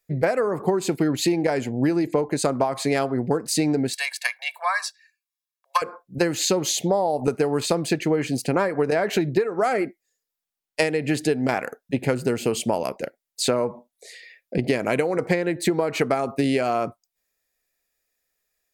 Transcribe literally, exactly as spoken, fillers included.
better, of course, if we were seeing guys really focus on boxing out. We weren't seeing the mistakes technique-wise, but they're so small that there were some situations tonight where they actually did it right, and it just didn't matter because they're so small out there. So, again, I don't want to panic too much about the uh,